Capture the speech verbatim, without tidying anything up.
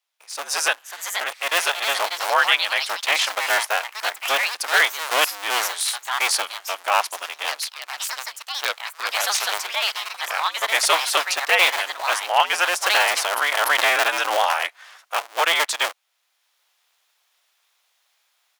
So this isn't, so this isn't it is a, it is a warning and exhortation, but there's that, that good, it's a very good news piece of, of gospel that he gives. Yep. Yep. Absolutely. Yeah. Okay, so, so today then, as long as it is today, so every, every day that ends in Y, uh, what are you to do?